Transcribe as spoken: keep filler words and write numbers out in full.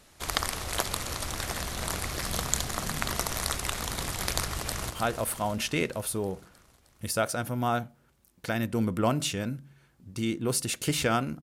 halt auf Frauen steht, auf so, ich sag's einfach mal, kleine dumme Blondchen, die lustig kichern